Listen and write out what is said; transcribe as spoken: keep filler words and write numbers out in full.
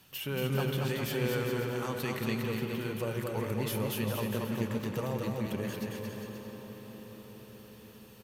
Met deze aantekening dat het, waar ik organist was in de Oude Katholieke Kathedraal in Utrecht.